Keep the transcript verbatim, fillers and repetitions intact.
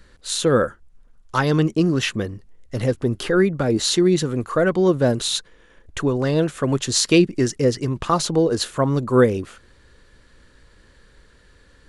Sir, I am an Englishman and have been carried by a series of incredible events to a land from which escape is as impossible as from the grave.